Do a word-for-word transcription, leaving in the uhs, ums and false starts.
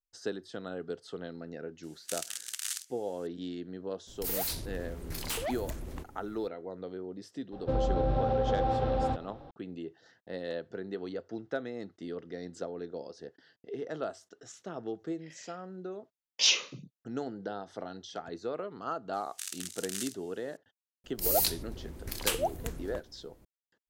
selezionare persone in maniera giusta. Poi mi posso met ehm, io allora quando avevo l'istituto facevo un po' il receptionist, no, quindi, ehm, prendevo gli appuntamenti, organizzavo le cose. E allora st stavo pensando non da franchisor, ma da imprenditore che vuole aprire un centro estetico, che è diverso.